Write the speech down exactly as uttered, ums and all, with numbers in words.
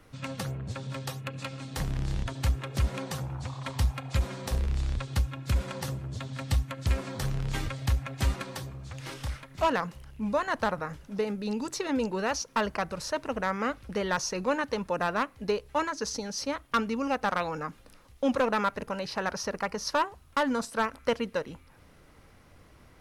Hola, bona tarda. Benvinguts i benvingudes al catorzè programa de la segona temporada de Ones de Ciència amb Divulga Tarragona, un programa per conèixer la recerca que es fa al nostre territori.